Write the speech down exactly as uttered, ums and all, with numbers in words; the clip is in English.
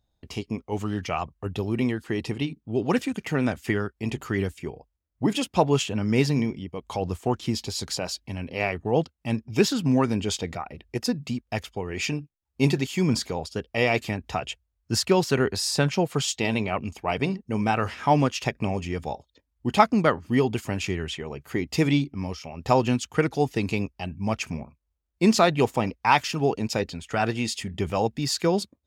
taking over your job or diluting your creativity? Well, what if you could turn that fear into creative fuel? We've just published an amazing new ebook called The Four Keys to Success in an A I World. And this is more than just a guide. It's a deep exploration into the human skills that A I can't touch, the skills that are essential for standing out and thriving, no matter how much technology evolves. We're talking about real differentiators here, like creativity, emotional intelligence, critical thinking, and much more. Inside, you'll find actionable insights and strategies to develop these skills,